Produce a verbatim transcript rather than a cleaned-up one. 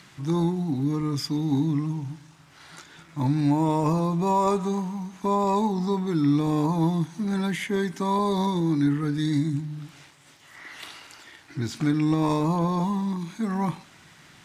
عبده ورسوله أما بعد فأعوذ بالله من الشيطان الرجيم بسم الله الرحمن